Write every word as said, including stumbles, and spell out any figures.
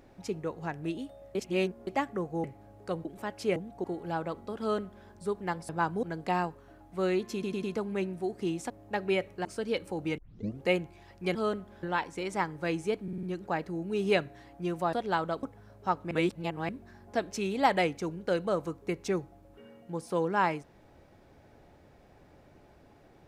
trình độ hoàn mỹ. Đối tác đồ gồm công cũng phát triển công cụ lao động tốt hơn, giúp năng suất và mức nâng cao với trí trí thông minh vũ khí sắc, đặc biệt là xuất hiện phổ biến tên nhân hơn, loại dễ dàng vây giết những quái thú nguy hiểm như voi xuất lao động hoặc mấy nghe nói, thậm chí là đẩy chúng tới bờ vực tuyệt chủng. Một số loài